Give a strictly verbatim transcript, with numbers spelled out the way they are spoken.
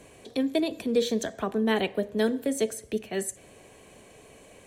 Infinite conditions are problematic with known physics because